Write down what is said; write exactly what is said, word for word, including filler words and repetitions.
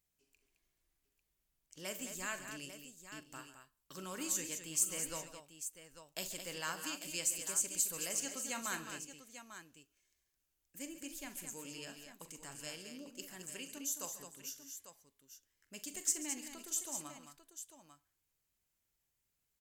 Λέδι Γιάρντλι, είπα, γνωρίζω γιατί είστε εδώ. Έχετε λάβει εκβιαστικές επιστολές για το διαμάντι. Δεν υπήρχε αμφιβολία ότι τα βέλη μου είχαν βρει τον στόχο τους. Με κοίταξε με ανοιχτό το στόμα.